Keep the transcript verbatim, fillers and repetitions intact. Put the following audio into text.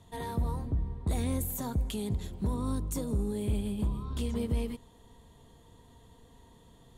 I won't. Less talking, more doing. Give me, baby.